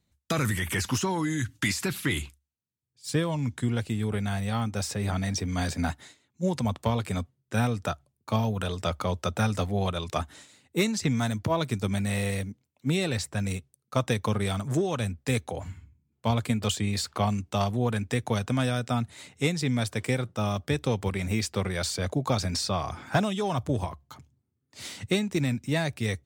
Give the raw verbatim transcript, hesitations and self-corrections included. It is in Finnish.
Tarvikekeskus Oy piste fi. Se on kylläkin juuri näin. Jaan tässä ihan ensimmäisenä muutamat palkinnot tältä kaudelta kautta tältä vuodelta. Ensimmäinen palkinto menee mielestäni kategoriaan vuoden teko. Palkinto siis kantaa vuoden tekoa ja tämä jaetaan ensimmäistä kertaa Petopodin historiassa ja kuka sen saa? Hän on Joona Puhakka. Entinen jääkiekko